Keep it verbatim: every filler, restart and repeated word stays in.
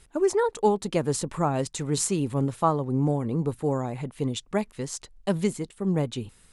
I was not altogether surprised to receive on the following morning, before I had finished breakfast, a visit from Reggie.